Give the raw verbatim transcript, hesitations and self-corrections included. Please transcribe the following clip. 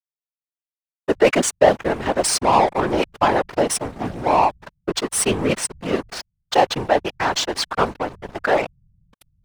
The biggest bedroom had a small, ornate fireplace on one wall, which had seen recent use, judging by the ashes crumbling in the grate.